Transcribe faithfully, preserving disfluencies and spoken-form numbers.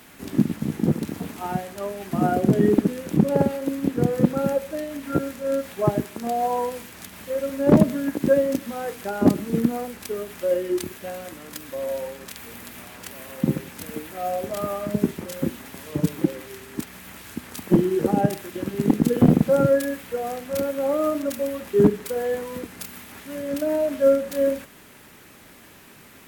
I know my way is when my fingers are quite small. It'll never change my counting until they cannonball. Sing along, sing away. Behind an easy perch on an on the boat is sail. Three landers in